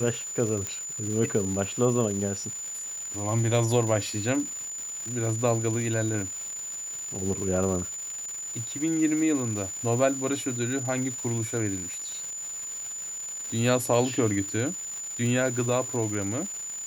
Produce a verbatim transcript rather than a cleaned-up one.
Arkadaşlık kazanır. Hadi bakalım başla o zaman gelsin. O zaman biraz zor başlayacağım. Biraz dalgalı ilerlerim. Olur, uyar bana. iki bin yirmi yılında Nobel Barış Ödülü hangi kuruluşa verilmiştir? Dünya Sağlık Örgütü, Dünya Gıda Programı,